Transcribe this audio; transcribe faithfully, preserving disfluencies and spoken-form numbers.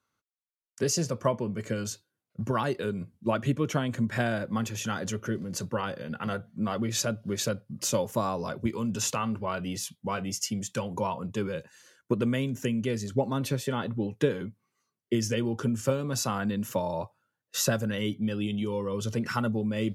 This is the problem because Brighton, like people try and compare Manchester United's recruitment to Brighton, and I, like we've said, we've said so far, like we understand why these why these teams don't go out and do it. But the main thing is, is what Manchester United will do is they will confirm a signing for seven, eight million euros. I think Hannibal May